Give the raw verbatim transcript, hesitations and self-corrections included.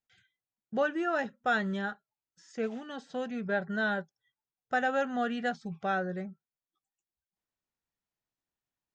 Volvió a España, según Osorio y Bernard, para ver morir a su padre.